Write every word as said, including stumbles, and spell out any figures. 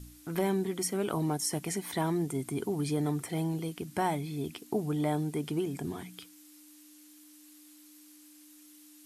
Vem brydde sig väl om att söka sig fram dit i ogenomtränglig, bergig, oländig vildmark?